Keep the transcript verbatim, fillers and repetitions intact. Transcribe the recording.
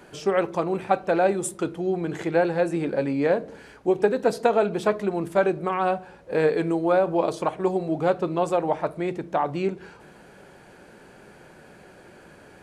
مشروع القانون حتى لا يسقطوه من خلال هذه الآليات، وابتديت أشتغل بشكل منفرد مع النواب وأشرح لهم وجهات النظر وحتمية التعديل.